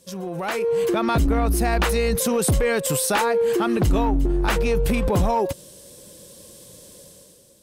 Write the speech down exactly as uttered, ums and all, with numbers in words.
Right? Got my girl tapped into a spiritual side. I'm the GOAT. I give people hope.